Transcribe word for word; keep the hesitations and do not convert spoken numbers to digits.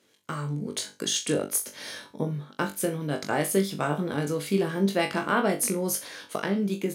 Armut gestürzt. Um achtzehnhundertdreißig waren also viele Handwerker arbeitslos, vor allem die